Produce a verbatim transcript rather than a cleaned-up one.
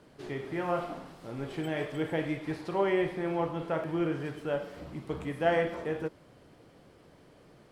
Тело начинает выходить из строя, если можно так выразиться, и покидает это